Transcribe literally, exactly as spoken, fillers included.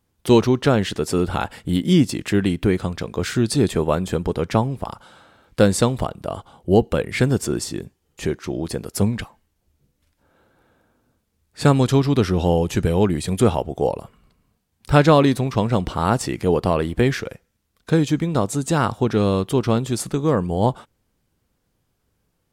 做出战士的姿态，以一己之力对抗整个世界，却完全不得章法。但相反的，我本身的自信却逐渐的增长。夏末秋初的时候去北欧旅行最好不过了。他照例从床上爬起，给我倒了一杯水，可以去冰岛自驾，或者坐船去斯德哥尔摩。